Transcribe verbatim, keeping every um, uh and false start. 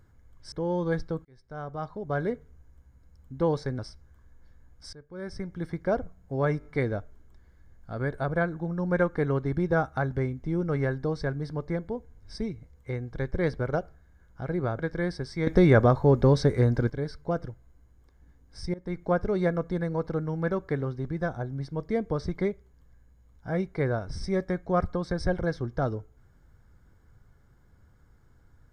todo esto que está abajo vale docenas. ¿Se puede simplificar o ahí queda? A ver, ¿habrá algún número que lo divida al veintiuno y al doce al mismo tiempo? Sí, entre tres, ¿verdad? Arriba entre tres es siete y abajo doce entre tres, cuatro. siete y cuatro ya no tienen otro número que los divida al mismo tiempo, así que ahí queda, siete cuartos es el resultado.